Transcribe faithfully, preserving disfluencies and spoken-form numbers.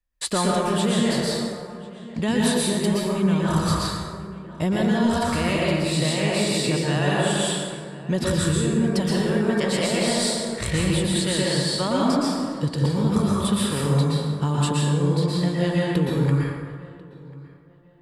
Stand verzet. Duitse zet wordt minacht. En men lacht, kijk, die zeis, ja buis. Met gezeur, met terreur, met S S. Geen succes, want het ongeluk zijn schuld houdt zijn mond en werkt door.